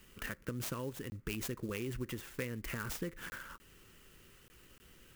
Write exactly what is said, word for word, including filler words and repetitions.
protect themselves in basic ways, which is fantastic.